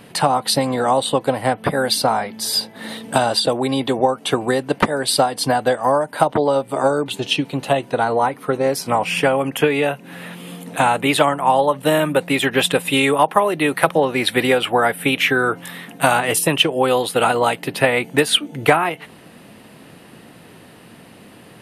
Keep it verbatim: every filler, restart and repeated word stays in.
toxin, you're also going to have parasites. Uh, so we need to work to rid the parasites. Now there are a couple of herbs that you can take that I like for this, and I'll show them to you. Uh, these aren't all of them, but these are just a few. I'll probably do a couple of these videos where I feature uh, essential oils that I like to take. This guy...